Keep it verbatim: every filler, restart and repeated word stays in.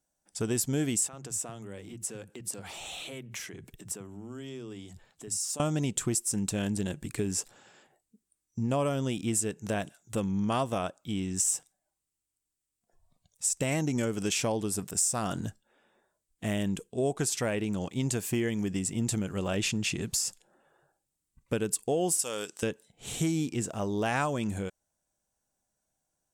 So this movie, Santa Sangre, it's a it's a head trip. It's a really, there's so many twists and turns in it, because not only is it that the mother is standing over the shoulders of the son and orchestrating or interfering with his intimate relationships, but it's also that he is allowing her